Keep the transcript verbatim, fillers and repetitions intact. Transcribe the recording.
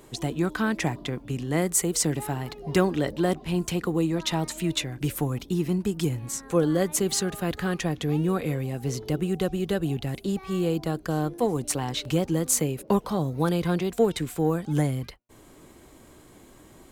that your contractor be lead safe certified. Don't let lead paint take away your child's future before it even begins. For a lead safe certified contractor in your area, visit www.epa.gov forward slash get lead safe or call one eight hundred four two four lead.